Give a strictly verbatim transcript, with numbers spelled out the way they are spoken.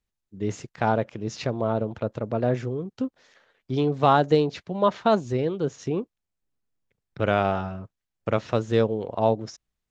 desse cara que eles chamaram para trabalhar junto e invadem tipo uma fazenda assim para para fazer um, algo